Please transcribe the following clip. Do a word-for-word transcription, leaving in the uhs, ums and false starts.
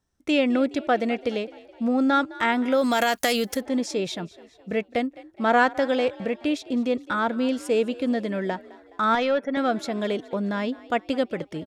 ആയിരത്തിഎണ്ണൂറ്റിപതിനെട്ടിലെ മൂന്നാം Anglo Maratha യുദ്ധത്തിനുശേഷം Britain മറാത്തകളെ British Indian ആർമിയിൽ സേവിക്കുന്നതിനുള്ള ആയോധനവംശങ്ങളിൽ ഒന്നായി പട്ടികപ്പെടുത്തി.